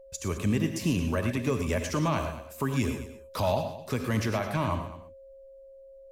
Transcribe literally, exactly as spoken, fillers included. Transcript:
to a committed team ready to go the extra mile for you. Call, click Grainger dot com,